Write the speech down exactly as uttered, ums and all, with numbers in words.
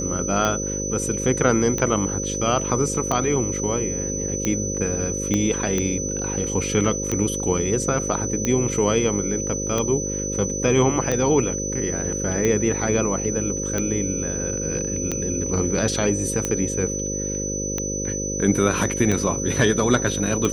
ما ده بس الفكرة ان انت لما هتشتغل هتصرف عليهم شوية، يعني اكيد في هيخش لك فلوس كويسة فهتديهم شوية من اللي انت بتاخده، فبالتالي هم هيدعوا لك يعني. فهي دي الحاجة الوحيدة اللي بتخلي اللي ما بيبقاش عايز يسافر يسافر. انت ضحكتني يا صاحبي، هيدعوا لك عشان هياخدوا